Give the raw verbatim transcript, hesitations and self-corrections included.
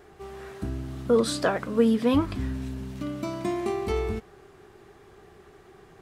We'll start weaving.